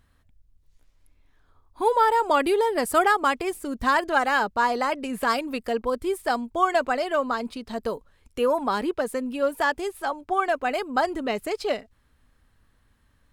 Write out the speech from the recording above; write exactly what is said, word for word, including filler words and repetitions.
હું મારા મોડ્યુલર રસોડા માટે સુથાર દ્વારા અપાયેલા ડિઝાઈન વિકલ્પોથી સંપૂર્ણપણે રોમાંચિત હતો. તેઓ મારી પસંદગીઓ સાથે સંપૂર્ણપણે બંધ બેસે છે!